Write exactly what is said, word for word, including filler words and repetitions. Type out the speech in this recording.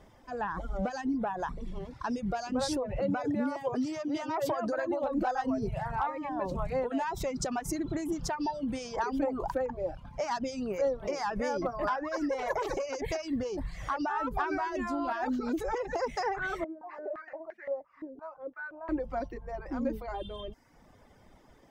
ala balani bala ami balani so ni mi nga fo dore go balani ona fe chama surprise chama umbe amulu e abenye e abe abene e pembe amba amba duma mi en parlant de partenaires ame frère don